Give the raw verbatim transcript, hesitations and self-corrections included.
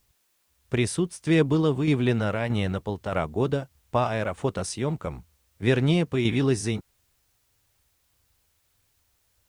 Присутствие было выявлено ранее на полтора года по аэрофотосъемкам, вернее появилось за